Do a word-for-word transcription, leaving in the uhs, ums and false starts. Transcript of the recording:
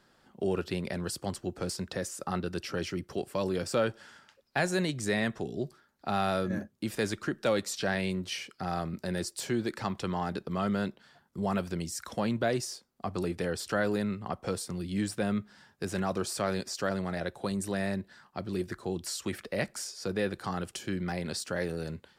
auditing and responsible person tests under the Treasury portfolio. So as an example, um, yeah. if there's a crypto exchange, um, and there's two that come to mind at the moment, one of them is Coinbase. I believe they're Australian. I personally use them. There's another Australian, Australian one out of Queensland. I believe they're called SwiftX. So they're the kind of two main Australian